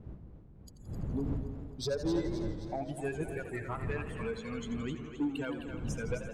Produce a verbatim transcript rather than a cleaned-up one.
J'avais envisagé de faire des rappels sur la chirurgie numérique au cas où il s'avère